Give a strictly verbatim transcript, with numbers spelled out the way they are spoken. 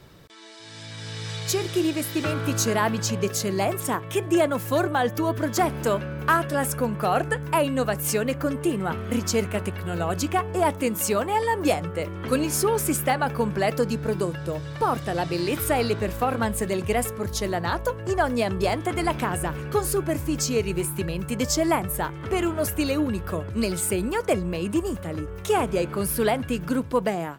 Cerchi rivestimenti ceramici d'eccellenza che diano forma al tuo progetto? Atlas Concord è innovazione continua, ricerca tecnologica e attenzione all'ambiente. Con il suo sistema completo di prodotto, porta la bellezza e le performance del Grès porcellanato in ogni ambiente della casa, con superfici e rivestimenti d'eccellenza, per uno stile unico, nel segno del Made in Italy. Chiedi ai consulenti Gruppo Bea.